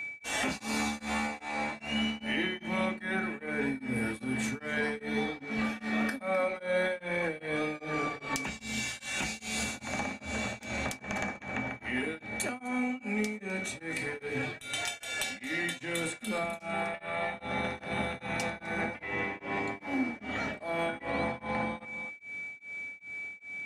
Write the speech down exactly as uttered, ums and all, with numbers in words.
People get ready, there's a train coming. You don't need a ticket, you just climb.